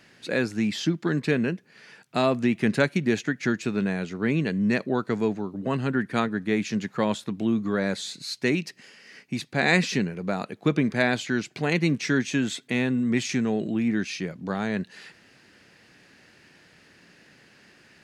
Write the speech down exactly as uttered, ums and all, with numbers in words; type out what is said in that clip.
as the superintendent of the Kentucky District Church of the Nazarene, a network of over one hundred congregations across the Bluegrass State. He's passionate about equipping pastors, planting churches, and missional leadership. Brian